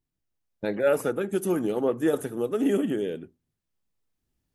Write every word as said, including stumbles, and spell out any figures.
Yani Galatasaray'dan kötü oynuyor ama diğer takımlardan iyi oynuyor yani.